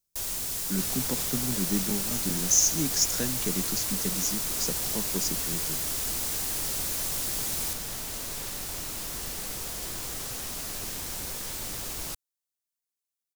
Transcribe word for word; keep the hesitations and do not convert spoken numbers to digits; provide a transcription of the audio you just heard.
Le comportement de Déborah devient si extrême qu'elle est hospitalisée pour sa propre sécurité.